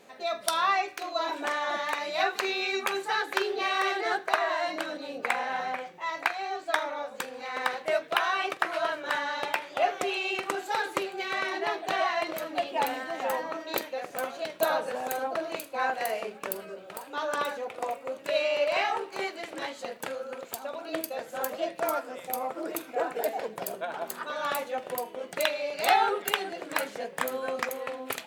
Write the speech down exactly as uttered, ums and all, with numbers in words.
Teu pai, tua mãe, eu vivo sozinha, não tenho ninguém. Adeus, ó Rosinha. Teu pai, tua mãe, eu vivo sozinha, não tenho ninguém. Sou bonita, sou jeitosa, sou delicada e tudo. Malaja o pouco ter, é um que desmancha tudo. Sou bonita, sou jeitosa, sou delicada e tudo. Malaja o pouco ter, é um que desmancha tudo.